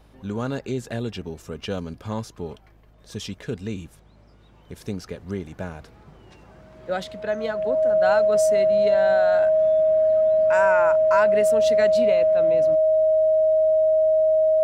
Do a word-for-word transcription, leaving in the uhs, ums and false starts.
Luana is eligible for a German passport, so she could leave if things get really bad. Eu acho que para mim a gota d'água seria a, a agressão chegar direta mesmo.